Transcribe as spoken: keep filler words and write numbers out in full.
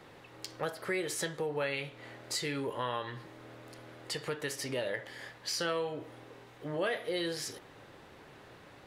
let's create a simple way to um, to put this together. So what is